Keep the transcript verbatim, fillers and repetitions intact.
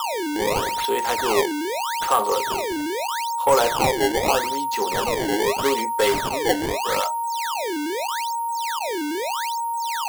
所以他就创作了这个。后来到我们二零一九年的又与北京的这个